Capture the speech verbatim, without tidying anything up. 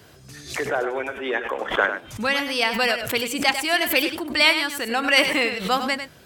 ¿Qué tal? Buenos días, ¿cómo están? Buenos días. Bueno, felicitaciones, feliz cumpleaños en nombre de Vos